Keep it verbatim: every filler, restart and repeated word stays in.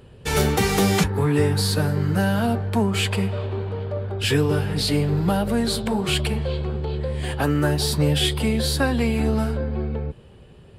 У леса на опушке жила зима в избушке. Она снежки солила,